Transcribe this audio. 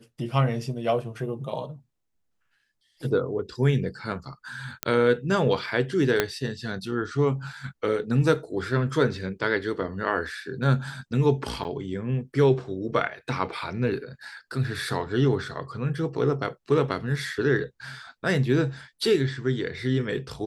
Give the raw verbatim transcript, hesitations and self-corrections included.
抵抗人性的要求是更高的。是的，我同意你的看法。呃，那我还注意到一个现象，就是说，呃，能在股市上赚钱大概只有百分之二十，那能够跑赢标普五百大盘的人更是少之又少，可能只有不到百不到百分之十的人。那你觉得这个是不是也是因为投